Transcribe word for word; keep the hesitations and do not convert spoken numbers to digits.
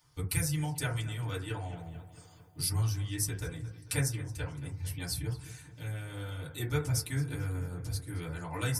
euh, quasiment terminé, on va dire, en juin-juillet cette année. Quasiment terminé, bien sûr. Euh, et ben parce que, euh, parce que, alors là, il